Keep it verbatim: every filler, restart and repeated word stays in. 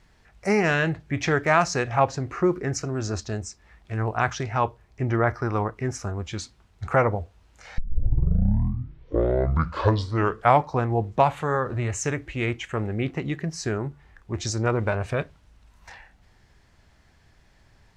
And butyric acid helps improve insulin resistance, and it will actually help indirectly lower insulin, which is incredible. Because their alkaline will buffer the acidic pH from the meat that you consume, which is another benefit.